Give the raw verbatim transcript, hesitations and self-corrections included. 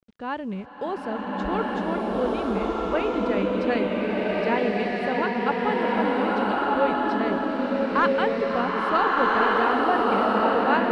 कारणे ओ सब छोट छोट टोली में बँटि जाइत छै, जाहिमे सभक अपन अपन योजना होइत छै, आ अंततः सब गोटा जानवर के मारबाक